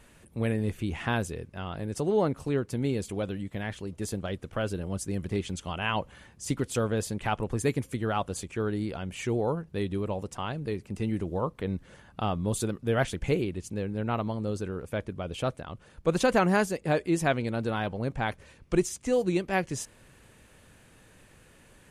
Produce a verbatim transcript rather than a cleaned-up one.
when and if he has it. Uh, and it's a little unclear to me as to whether you can actually disinvite the president once the invitation's gone out. Secret Service and Capitol Police, they can figure out the security, I'm sure. They do it all the time. They continue to work, and uh, most of them, they're actually paid. It's, they're, they're not among those that are affected by the shutdown. But the shutdown has is having an undeniable impact, but it's still, the impact is